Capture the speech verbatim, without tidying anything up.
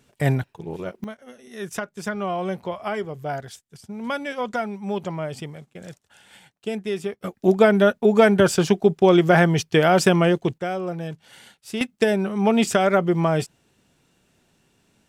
ennakkoluuloja. Mä, saatte sanoa, olenko aivan väärässä tässä. No, mä nyt otan muutaman esimerkin. Että kenties Uganda, Ugandassa sukupuolivähemmistöjen asema, joku tällainen. Sitten monissa arabimaissa